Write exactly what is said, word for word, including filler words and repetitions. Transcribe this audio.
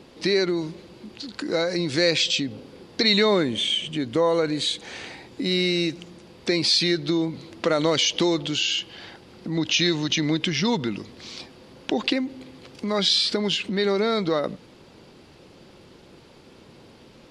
inteiro investe trilhões de dólares e tem sido, para nós todos, motivo de muito júbilo, porque nós estamos melhorando a